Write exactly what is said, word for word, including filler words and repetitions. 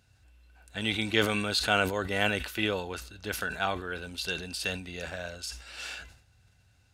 And you can give them this kind of organic feel with the different algorithms that Incendia has.